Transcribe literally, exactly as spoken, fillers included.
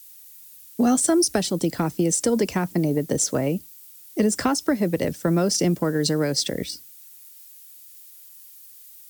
While some specialty coffee is still decaffeinated this way, it is cost prohibitive for most importers or roasters.